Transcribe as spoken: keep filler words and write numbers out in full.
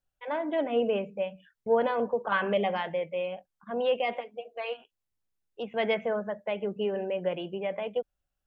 है ना, जो नहीं भेजते हैं, वो ना उनको काम में लगा देते हैं। हम ये कह सकते हैं भाई, इस वजह से हो सकता है क्योंकि उनमें गरीबी ज्यादा है,